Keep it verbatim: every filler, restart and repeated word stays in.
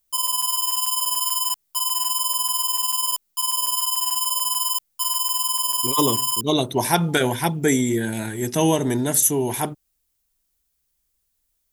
غلط غلط، وحب وحب ي- يطور من نفسه، وحب